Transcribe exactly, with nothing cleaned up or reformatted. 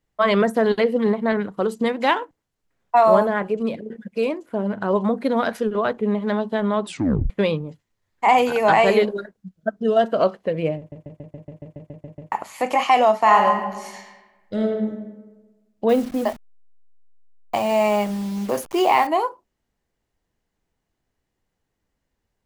يعني مثلا لازم ان احنا خلاص نرجع، وانا اه. عاجبني اول مكان، فممكن اوقف الوقت ان احنا مثلا نقعد شوية، ايوه اخلي ايوه. الوقت اقضي وقت اكتر يعني. فكرة حلوة فعلا. امم وانتي؟ آم، بصي انا